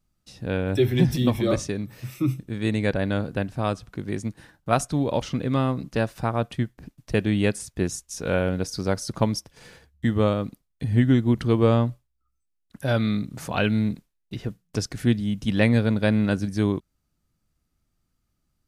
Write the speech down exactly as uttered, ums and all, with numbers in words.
Äh, Definitiv, noch ein ja. bisschen weniger deine, dein Fahrradtyp gewesen. Warst du auch schon immer der Fahrradtyp, der du jetzt bist? Äh, dass du sagst, du kommst über Hügel gut drüber. Ähm, vor allem, ich habe das Gefühl, die, die längeren Rennen, also die so